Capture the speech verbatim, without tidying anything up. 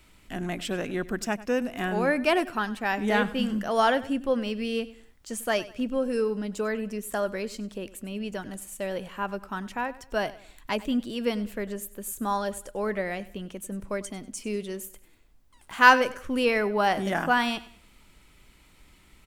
and make sure that you're protected. And or get a contract. Yeah. I think a lot of people maybe just like people who majority do celebration cakes maybe don't necessarily have a contract, but I think even for just the smallest order, I think it's important to just have it clear what yeah. the client